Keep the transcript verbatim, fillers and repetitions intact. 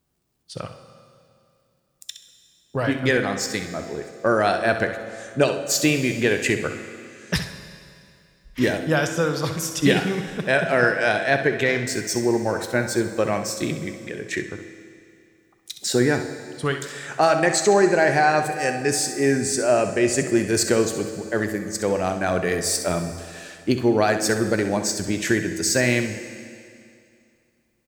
So, right. You can get it on Steam, I believe, or uh, Epic. No, Steam, you can get it cheaper. Yeah. Yeah, I said it was on Steam. Yeah. Or uh, Epic Games, it's a little more expensive, but on Steam, you can get it cheaper. So, yeah. Sweet. Uh, next story that I have, and this is uh, basically, this goes with everything that's going on nowadays. Um, equal rights, everybody wants to be treated the same.